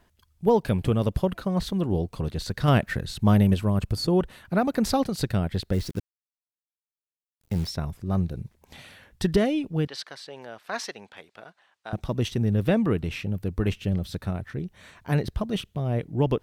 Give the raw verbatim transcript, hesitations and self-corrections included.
Welcome to another podcast from the Royal College of Psychiatrists. My name is Raj Pathord and I'm a consultant psychiatrist based at the in South London. Today we're discussing a fascinating paper uh, published in the November edition of the British Journal of Psychiatry, and it's published by Robert